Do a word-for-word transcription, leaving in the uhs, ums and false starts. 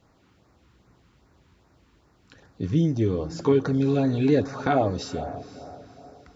видео сколько милане лет в хаосе